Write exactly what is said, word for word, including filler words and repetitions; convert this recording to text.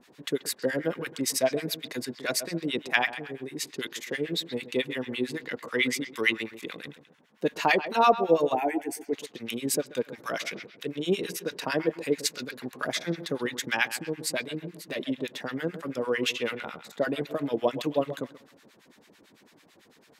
to experiment with these settings because adjusting the attack and release to extremes may give your music a crazy breathing feeling. The type knob will allow you to switch the knees of the compression. The knee is the time it takes for the compression to reach maximum settings that you determine from the ratio knob, starting from a one to one compression.